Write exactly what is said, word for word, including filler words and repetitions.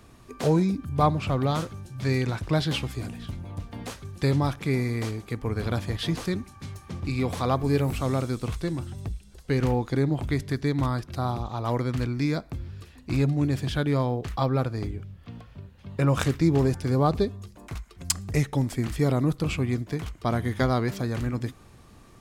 Hoy vamos a hablar de las clases sociales, temas que, que por desgracia existen y ojalá pudiéramos hablar de otros temas, pero creemos que este tema está a la orden del día y es muy necesario hablar de ello. El objetivo de este debate es concienciar a nuestros oyentes para que cada vez haya menos